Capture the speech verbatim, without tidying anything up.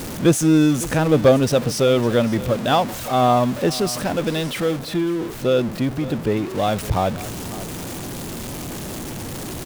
This is kind of a bonus episode we're going to be putting out. Um, it's just kind of an intro to the Doopy Debate live podcast.